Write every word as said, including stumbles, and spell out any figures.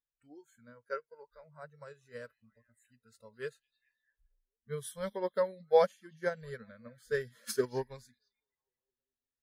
Bluetooth, né? Eu quero colocar um rádio mais de época, um toca-fitas talvez. Meu sonho é colocar um Bosch Rio de Janeiro, né? Não sei se eu vou conseguir.